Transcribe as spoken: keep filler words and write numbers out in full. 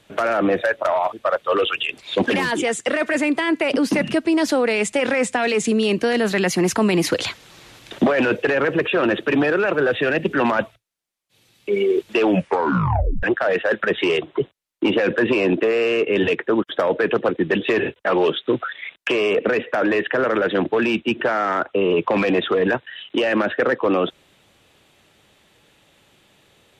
para la mesa de trabajo y para todos los oyentes. Gracias. Representante, ¿usted qué opina sobre este restablecimiento de las relaciones con Venezuela? Bueno, tres reflexiones. Primero, las relaciones diplomáticas eh, de un pueblo en cabeza del presidente y sea el presidente electo Gustavo Petro a partir del siete de agosto, que restablezca la relación política eh, con Venezuela y además que reconozca